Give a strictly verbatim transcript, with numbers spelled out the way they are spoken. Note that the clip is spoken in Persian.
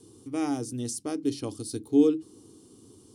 و از نسبت به شاخص کل